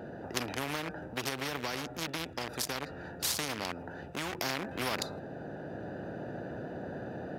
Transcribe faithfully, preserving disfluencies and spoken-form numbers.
in human behavior by E D officer Simon. You and yours.